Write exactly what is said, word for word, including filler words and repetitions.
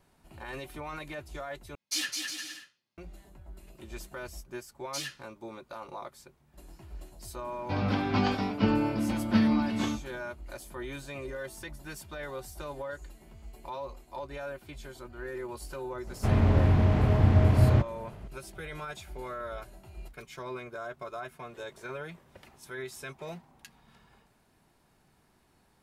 And if you want to get your iTunes, you just press disc one and boom, it unlocks it. So uh, this is pretty much uh, as for using your six disc player will still work. All, all the other features of the radio will still work the same way. So that's pretty much for uh, controlling the iPod iPhone, the auxiliary. It's very simple.